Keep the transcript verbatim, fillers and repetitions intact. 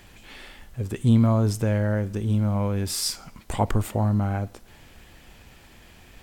if the email is there, if the email is proper format,